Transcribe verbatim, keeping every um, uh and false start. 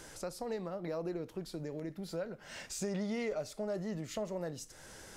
Ça sent les mains, regardez le truc se dérouler tout seul. C'est lié à ce qu'on a dit du champ journaliste.